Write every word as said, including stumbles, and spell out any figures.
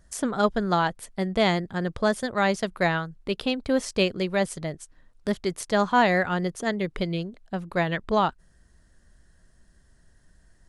some open lots, and then, on a pleasant rise of ground, they came to a stately residence, lifted still higher on its underpinning of granite block.